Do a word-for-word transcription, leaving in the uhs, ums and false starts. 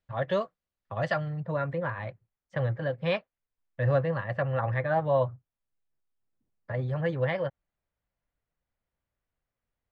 Thổi trước, thổi xong thu âm tiếng lại, xong mình tới lượt hát, rồi thu âm tiếng lại xong lòng hai cái đó vô, tại vì không thể vừa hát luôn.